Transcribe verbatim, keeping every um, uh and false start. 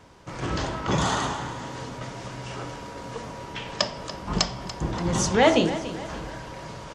And it's ready.